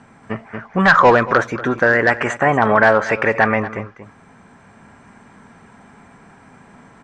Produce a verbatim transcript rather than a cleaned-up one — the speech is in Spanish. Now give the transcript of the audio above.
una joven prostituta de la que está enamorado secretamente.